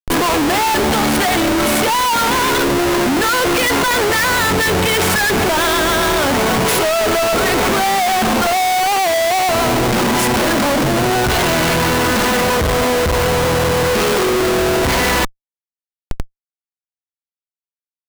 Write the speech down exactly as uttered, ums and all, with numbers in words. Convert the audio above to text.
momentos de ilusión, no queda nada que salvar, solo recuerdo